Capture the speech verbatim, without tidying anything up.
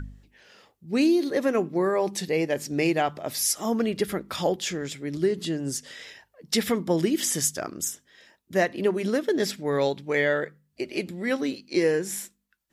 We live in a world today that's made up of so many different cultures, religions, different belief systems that, you know, we live in this world where it, it really is